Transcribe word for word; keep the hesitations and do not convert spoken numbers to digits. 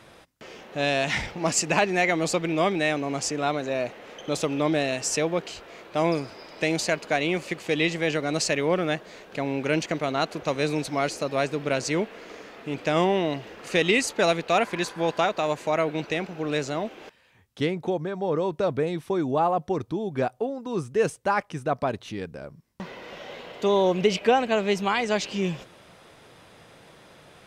É uma cidade, né, que é o meu sobrenome, né, eu não nasci lá, mas é, meu sobrenome é Selbach, então tenho um certo carinho, fico feliz de ver jogando a Série Ouro, né, que é um grande campeonato, talvez um dos maiores estaduais do Brasil. Então, feliz pela vitória, feliz por voltar, eu estava fora há algum tempo por lesão. Quem comemorou também foi o Ala Portuga, um dos destaques da partida. Estou me dedicando cada vez mais, acho que